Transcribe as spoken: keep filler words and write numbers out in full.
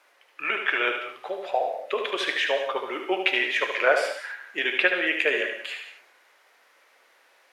Le club comprend d'autres sections comme le hockey sur glace et le canoë-kayak.